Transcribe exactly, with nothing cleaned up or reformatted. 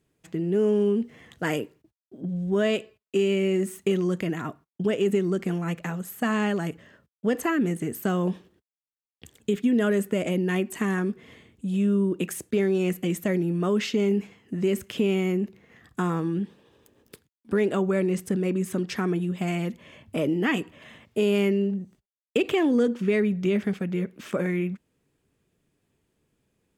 afternoon. Like, what is it looking out? What is it looking like outside? Like, what time is it? So if you notice that at nighttime you experience a certain emotion, this can um, bring awareness to maybe some trauma you had at night. And it can look very different for, di- for